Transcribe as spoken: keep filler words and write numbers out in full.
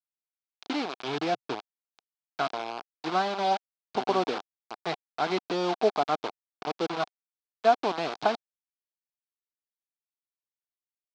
きれいに見えるやつをあの自前のところで、ね、上げておこうかなと思っております。であとね、最